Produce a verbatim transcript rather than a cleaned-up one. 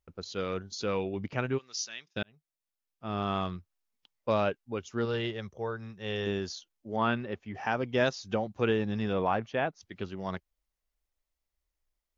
episode. So we'll be kind of doing the same thing. Um, but what's really important is, one, if you have a guest, don't put it in any of the live chats because we want to